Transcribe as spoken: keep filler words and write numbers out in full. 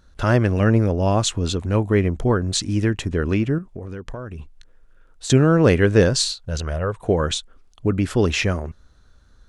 Time in learning the loss was of no great importance either to their leader or their party. Sooner or later this, as a matter of course, would be fully shown.